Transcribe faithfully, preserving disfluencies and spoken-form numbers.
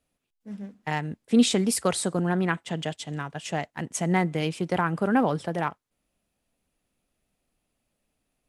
Mh-mh. Ehm, finisce il discorso con una minaccia già accennata, cioè an se Ned rifiuterà ancora una volta darà